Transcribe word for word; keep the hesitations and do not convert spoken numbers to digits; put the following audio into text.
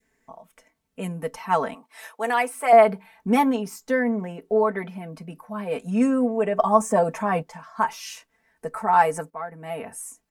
in the telling. When I said many sternly ordered him to be quiet, you would have also tried to hush the cries of Bartimaeus.